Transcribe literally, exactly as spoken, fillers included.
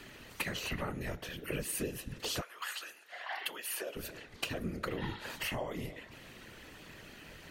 Cellraniad Ruffydd Llanuwchlyn, Dwyffurf Cefngrwm Rhoi.